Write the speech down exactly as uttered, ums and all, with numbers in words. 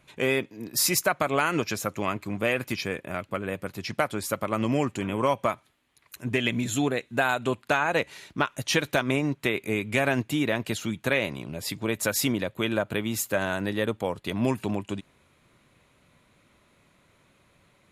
Eh, si sta parlando, c'è stato anche un vertice al quale lei ha partecipato, si sta parlando molto in Europa delle misure da adottare, ma certamente eh, garantire anche sui treni una sicurezza simile a quella prevista negli aeroporti è molto molto difficile.